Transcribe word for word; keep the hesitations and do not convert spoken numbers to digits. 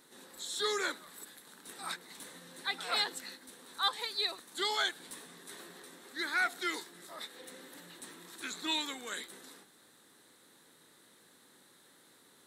Shoot him! I can't. I'll hit you. Do it! You have to. There's no other way.